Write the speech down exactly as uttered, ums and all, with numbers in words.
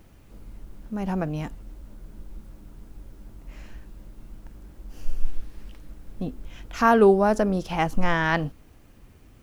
ทำไมทำแบบนี้นี่ถ้ารู้ว่าจะมีแคสงาน